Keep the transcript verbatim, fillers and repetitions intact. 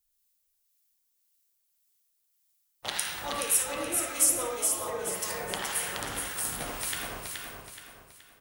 Okay, so when you